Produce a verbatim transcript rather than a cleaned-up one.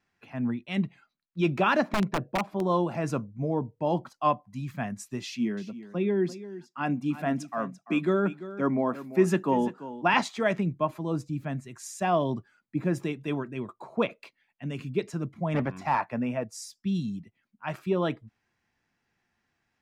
Henry. And you got to think that Buffalo has a more bulked up defense this year. The players on defense are bigger. They're more physical. Last year, I think Buffalo's defense excelled because they, they were they were quick and they could get to the point of attack and they had speed. I feel like